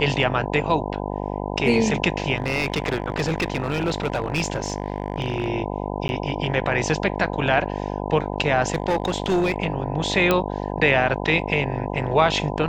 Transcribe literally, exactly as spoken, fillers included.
el diamante Hope, que sí. es el que tiene, que creo que es el que tiene uno de los protagonistas. Y, y, y me parece espectacular porque hace poco estuve en un museo de arte en, en Washington